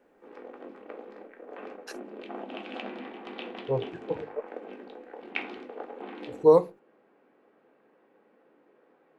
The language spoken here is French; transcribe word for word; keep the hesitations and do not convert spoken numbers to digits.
Non, pourquoi?